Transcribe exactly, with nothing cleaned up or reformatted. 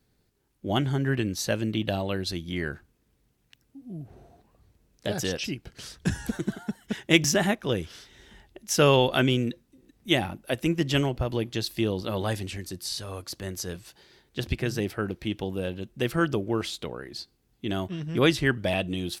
one hundred seventy dollars a year. Ooh, that's, that's it. Cheap. Exactly. So, I mean, yeah, I think the general public just feels, oh, life insurance, it's so expensive, just because they've heard of people that they've heard the worst stories. You know, mm-hmm. You always hear bad news